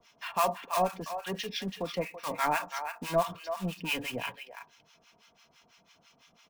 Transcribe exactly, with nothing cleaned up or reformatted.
Hauptort des britischen Protektorats Nord-Nigeria.